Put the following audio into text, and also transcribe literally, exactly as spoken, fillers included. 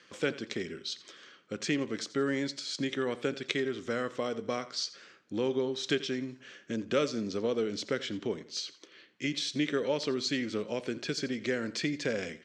Authenticators. A team of experienced sneaker authenticators verify the box, logo, stitching, and dozens of other inspection points. Each sneaker also receives an authenticity guarantee tag